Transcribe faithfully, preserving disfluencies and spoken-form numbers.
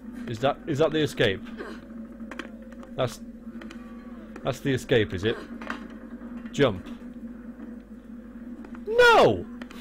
Is that is that the escape? That's that's the escape, is it? Jump. No!